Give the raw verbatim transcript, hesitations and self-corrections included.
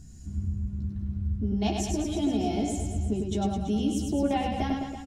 Next question is, which of these food items